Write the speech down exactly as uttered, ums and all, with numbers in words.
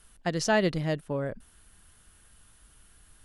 I decided to head for it.